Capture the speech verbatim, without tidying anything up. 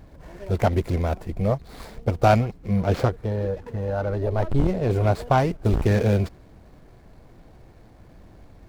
del canvi climàtic, no? Per tant, això que, que ara veiem aquí és un espai del que ens